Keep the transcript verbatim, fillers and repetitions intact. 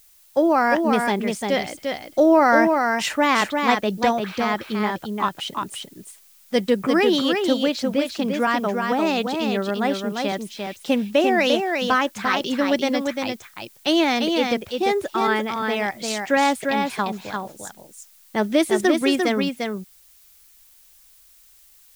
or, or misunderstood, misunderstood or, or trapped, trapped like they don't, like they have, don't have enough, enough options. options. The degree, the degree to which to this can, this drive, can drive a wedge, wedge in your relationships, in your relationships can, vary can vary by type, by type even, within, even a within a type. And, and it, depends it depends on, on their, their stress, stress and health, and health levels. levels. Now, this now, is the this reason, is the reason